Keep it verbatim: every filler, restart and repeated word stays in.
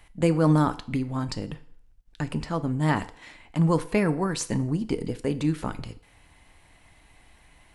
They will not be wanted. I can tell them that, and will fare worse than we did if they do find it.